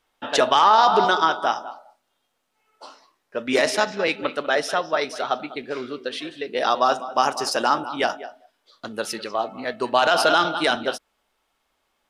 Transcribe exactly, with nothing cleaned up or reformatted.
जवाब न आता। कभी ऐसा भी हुआ, एक मतलब ऐसा हुआ एक सहाबी के घर हुजूर तशरीफ ले गए, आवाज बाहर से सलाम किया, अंदर से जवाब नहीं आया, दोबारा सलाम किया, अंदर से